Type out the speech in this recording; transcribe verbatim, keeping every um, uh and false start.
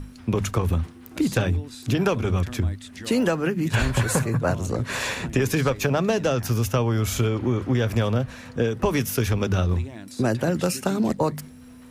Boczkowa. Witaj. Dzień dobry, babciu. Dzień dobry, witam wszystkich bardzo. Ty jesteś, babcia, na medal, co zostało już u- ujawnione. E, powiedz coś o medalu. Medal dostałam od